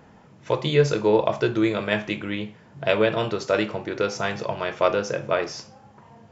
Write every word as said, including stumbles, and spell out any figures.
Forty years ago, after doing a maths degree, I went on to study computer science on my father's advice